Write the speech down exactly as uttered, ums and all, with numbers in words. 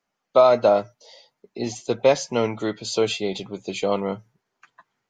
Bada is the best known group associated with the genre.